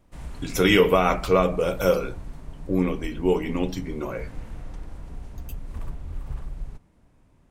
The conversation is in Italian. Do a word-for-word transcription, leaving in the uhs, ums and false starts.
Il trio va a Club Earl, uno dei luoghi noti di Noè.